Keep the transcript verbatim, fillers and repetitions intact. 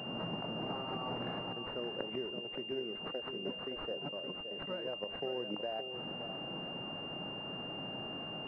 And so uh, you're, what you're doing is pressing the preset button. You have a forward and back